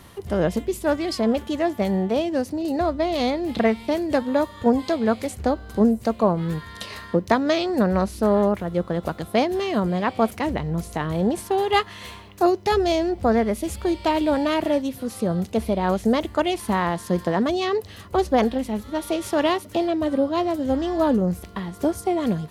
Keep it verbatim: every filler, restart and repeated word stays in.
Todos los episodios emitidos dende dos mil nove en recendoblog punto blogspot punto com ou tamén no noso Radio Colecoac F M, o Mega Podcast da nosa emisora, ou tamén podedes escoitalo na redifusión, que será os mércores ás oito da mañá, os venres ás dezaseis horas e na madrugada do domingo ao luns ás doce da noite.